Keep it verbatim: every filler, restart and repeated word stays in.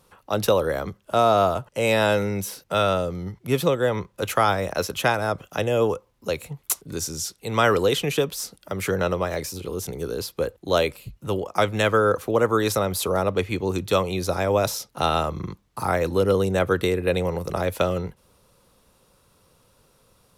on Telegram. Uh, and um, give Telegram a try as a chat app. I know, like, this is in my relationships. I'm sure none of my exes are listening to this, but like the I've never, for whatever reason, I'm surrounded by people who don't use iOS. Um, I literally never dated anyone with an iPhone.